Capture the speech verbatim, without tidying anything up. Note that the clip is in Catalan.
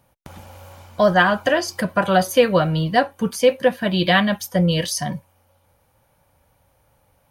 O d'altres que per la seua mida potser preferiran abstenir-se'n.